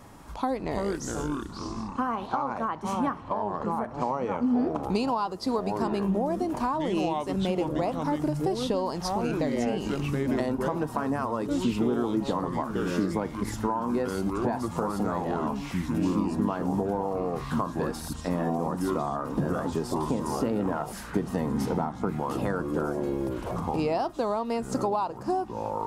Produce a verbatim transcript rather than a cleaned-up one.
partners. partners. Hi. Oh, Hi. God. Hi. Yeah. Oh, God. How are you? Mm-hmm. Meanwhile, the two are becoming more than colleagues and made it red carpet official in twenty thirteen. And come to find out, like, she's literally Joan of Arc. She's like the strongest, best person I know. She's my moral compass and North Star, and I just can't say enough good things about her character. Yep, the romance took a while to cook,